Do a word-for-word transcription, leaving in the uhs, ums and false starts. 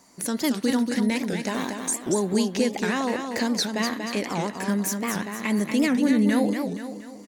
Sometimes, Sometimes we don't we connect don't the dots. dots. What we, we give, give out, out comes back. back. It all comes back. back. And the thing I want to know, know